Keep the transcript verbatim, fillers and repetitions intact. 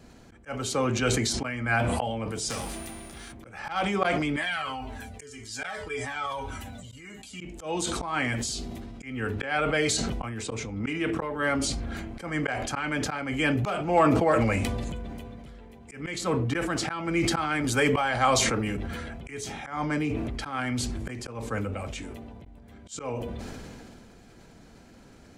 episode just explained that all in of itself. But How Do You Like Me Now is exactly how you keep those clients in your database, on your social media programs, coming back time and time again. But more importantly, it makes no difference how many times they buy a house from you. It's how many times they tell a friend about you. So